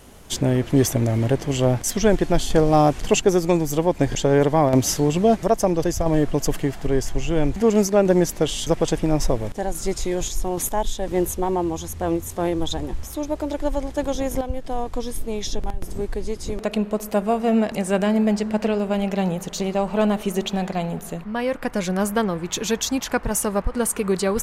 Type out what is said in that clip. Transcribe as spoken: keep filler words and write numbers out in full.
No i jestem na emeryturze. Służyłem piętnaście lat, troszkę ze względów zdrowotnych przerwałem służbę. Wracam do tej samej placówki, w której służyłem. Dużym względem jest też zaplecze finansowe. Teraz dzieci już są starsze, więc mama może spełnić swoje marzenia. Służba kontraktowa dlatego, że jest dla mnie to korzystniejsze, mając dwójkę dzieci. Takim podstawowym zadaniem będzie patrolowanie granicy, czyli ta ochrona fizyczna granicy. Major Katarzyna Zdanowicz, rzeczniczka prasowa Podlaskiego Działu